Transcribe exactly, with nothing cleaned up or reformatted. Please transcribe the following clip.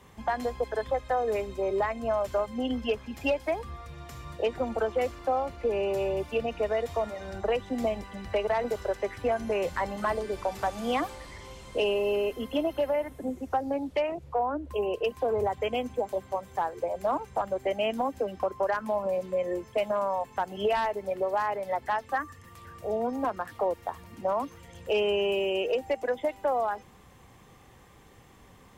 Este proyecto desde el año dos mil diecisiete es un proyecto que tiene que ver con el régimen integral de protección de animales de compañía eh, y tiene que ver principalmente con eh, esto de la tenencia responsable, ¿no? Cuando tenemos o incorporamos en el seno familiar, en el hogar, en la casa, una mascota, ¿no? Eh, este proyecto